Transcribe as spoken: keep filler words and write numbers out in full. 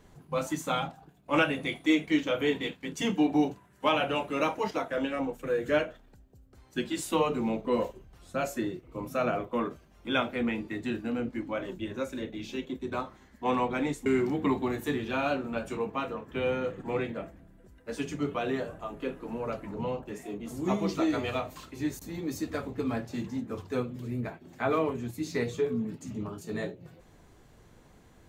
Voici ça. On a détecté que j'avais des petits bobos. Voilà, donc rapproche la caméra, mon frère. Regarde ce qui sort de mon corps. Ça, c'est comme ça l'alcool. Il est en train d'interdire, je ne même plus boire les bières. Ça, c'est les déchets qui étaient dans mon organisme. Vous que le connaissez déjà, le naturopathe, docteur Moringa. Est-ce que tu peux parler en quelques mots rapidement tes services? Oui, approche la caméra. Je suis M. Takouke Mathieu, dit docteur Moringa. Alors, je suis chercheur multidimensionnel.